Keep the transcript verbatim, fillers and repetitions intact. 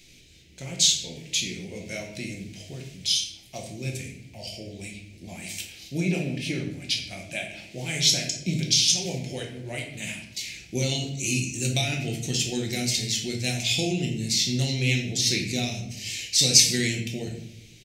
God spoke to you about the importance of living a holy life. We don't hear much about that. Why is that even so important right now? Well, he, the Bible, of course, the Word of God says, without holiness, no man will see God. So that's very important.